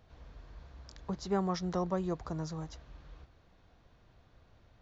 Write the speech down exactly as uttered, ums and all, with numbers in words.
у тебя можно долбоебка назвать